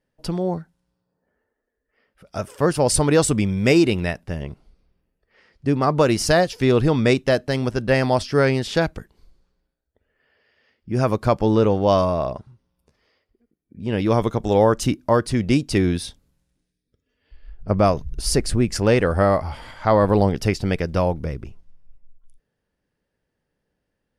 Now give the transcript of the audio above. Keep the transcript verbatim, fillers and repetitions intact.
Baltimore? Uh, first of all, somebody else will be mating that thing. Dude, my buddy Satchfield, he'll mate that thing with a damn Australian Shepherd. You have a couple little, uh, you know, you'll have a couple of R T, R two D twos about six weeks later, how, however long it takes to make a dog baby.